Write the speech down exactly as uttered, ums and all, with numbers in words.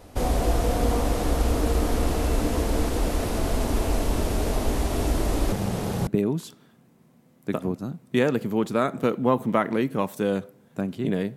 Bills. Looking forward to that. Yeah, looking forward to that. But welcome back, Luke, after... Thank you. You know,